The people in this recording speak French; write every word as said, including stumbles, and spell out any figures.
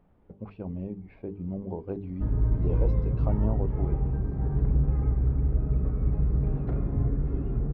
confirmée du fait du nombre réduit des restes crâniens retrouvés.